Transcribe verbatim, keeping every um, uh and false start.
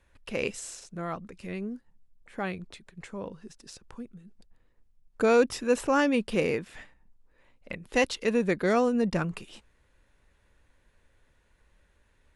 "Case," snarled the king, trying to control his disappointment. "Go to the slimy cave and fetch either the girl and the donkey."